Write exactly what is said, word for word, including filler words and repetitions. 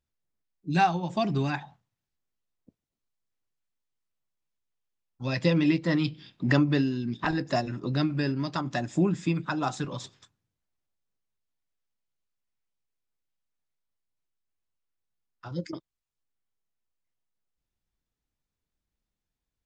لا، هو فرد واحد. وهتعمل ايه تاني جنب المحل بتاع ال- جنب المطعم بتاع الفول في محل عصير قصب. هتطلع.